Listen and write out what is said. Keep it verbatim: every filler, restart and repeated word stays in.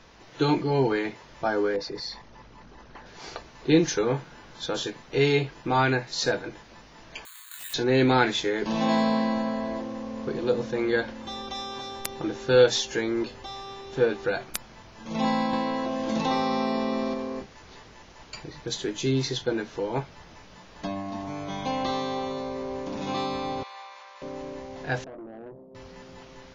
Don't Go Away by Oasis. The intro starts with A minor seven. It's an A minor shape. Put your little finger on the first string, third fret. It goes to a G suspended four, F,